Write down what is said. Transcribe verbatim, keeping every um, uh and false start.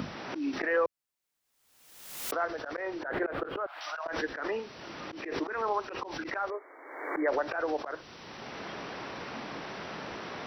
y creo darme tamén daquelas persoas que estiveron antes que a min e que estuveron en momentos complicados e aguantaron o partido.